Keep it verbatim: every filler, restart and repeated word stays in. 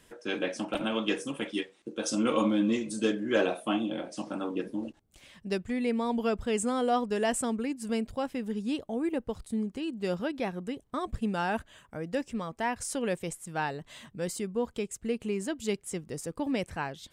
d'Action Plein Air Haute-Gatineau. Fait que cette personne-là a mené du début à la fin euh, Action Plein Air Haute-Gatineau. De plus, les membres présents lors de l'Assemblée du vingt-trois février ont eu l'opportunité de regarder en primeur un documentaire sur le festival. Monsieur Bourque explique les objectifs de ce court-métrage.